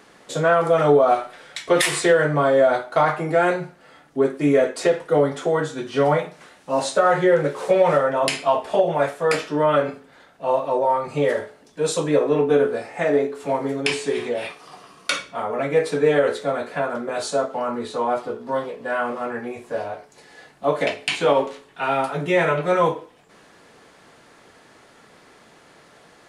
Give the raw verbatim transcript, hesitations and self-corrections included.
So now I'm going to uh, put this here in my uh, caulking gun with the uh, tip going towards the joint. I'll start here in the corner and I'll, I'll pull my first run uh, along here. This will be a little bit of a headache for me. Let me see here. Uh, when I get to there, it's going to kind of mess up on me, so I'll have to bring it down underneath that. Okay, so uh, again, I'm going to